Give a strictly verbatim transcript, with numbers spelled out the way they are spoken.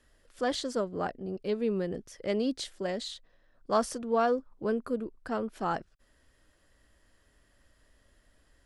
flashes of lightning every minute, and each flash lasted while one could count five.